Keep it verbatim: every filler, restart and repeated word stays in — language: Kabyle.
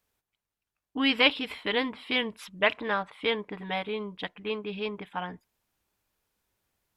Widak i teffren deffir n tsebbalt neɣ deffir n tedmarin n Jacqueline Leehan di Fransa.